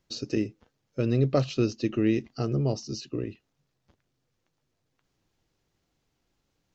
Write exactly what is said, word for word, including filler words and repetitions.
University, earning a bachelor's degree and a master's degree.